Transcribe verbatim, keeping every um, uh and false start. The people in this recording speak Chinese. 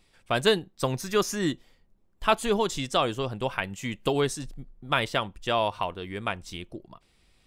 反正总之就是，他最后其实照理说很多韩剧都会是迈向比较好的圆满结果嘛。